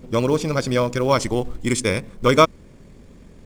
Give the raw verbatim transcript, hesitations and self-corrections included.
영으로 신음하시며 괴로워하시고 이르시되 너희가